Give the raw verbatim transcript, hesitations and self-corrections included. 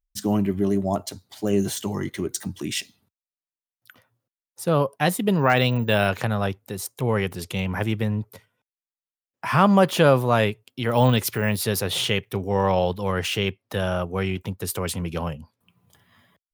going to really want to play the story to its completion. So as you've been writing the kind of like the story of this game, have you been, how much of like your own experiences has shaped the world or shaped uh, where you think the story's going to be going?